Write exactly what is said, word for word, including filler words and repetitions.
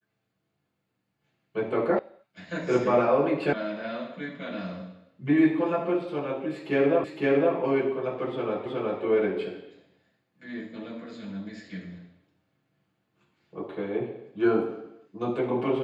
¿Me toca? Preparado, mi chat. Preparado, preparado. ¿Vivir con la persona a tu izquierda, izquierda o vivir con la persona, persona a tu derecha? Vivir con la persona a mi izquierda. Ok. Yo no tengo personas